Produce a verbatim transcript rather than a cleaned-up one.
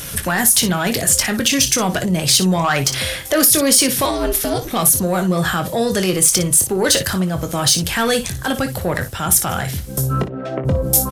West tonight as temperatures drop nationwide. Those stories to follow in full, plus more, and we'll have all the latest in sport coming up with Oisín Kelly at about quarter past five.